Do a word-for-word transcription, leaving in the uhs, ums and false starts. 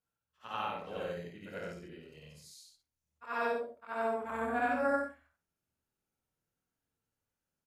how to play because of video games. I, I, I remember